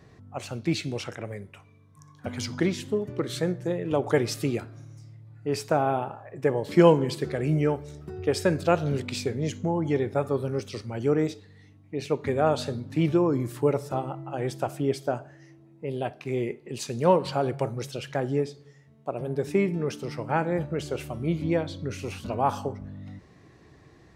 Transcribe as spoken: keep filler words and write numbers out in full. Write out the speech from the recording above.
al Santísimo Sacramento, a Jesucristo presente en la Eucaristía. Esta devoción, este cariño que es central en el cristianismo y heredado de nuestros mayores, es lo que da sentido y fuerza a esta fiesta en la que el Señor sale por nuestras calles para bendecir nuestros hogares, nuestras familias, nuestros trabajos.